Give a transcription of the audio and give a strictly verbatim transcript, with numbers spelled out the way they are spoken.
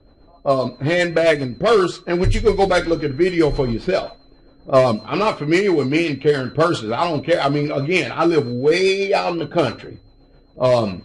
um, handbag and purse, and which you can go back and look at the video for yourself. Um, I'm not familiar with men carrying purses. I don't care. I mean, again, I live way out in the country. Um,